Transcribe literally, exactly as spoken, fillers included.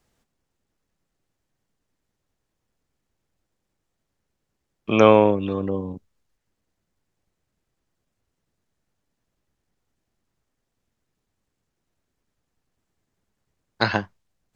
No, no, no. Ajá.